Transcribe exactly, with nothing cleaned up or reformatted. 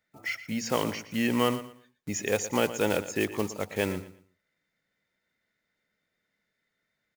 Spießer und Spielmann ließ erstmals seine Erzählkunst erkennen.